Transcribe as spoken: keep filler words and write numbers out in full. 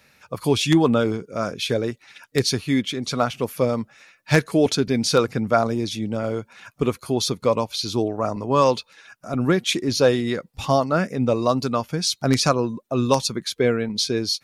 Of course, you will know, uh, Shelley, it's a huge international firm headquartered in Silicon Valley, as you know, but of course have got offices all around the world. And Rich is a partner in the London office, and he's had a, a lot of experiences